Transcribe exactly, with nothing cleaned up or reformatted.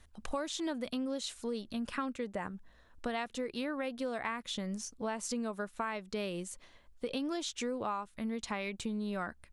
A portion of the English fleet encountered them, but after irregular actions, lasting over five days, the English drew off and retired to New York.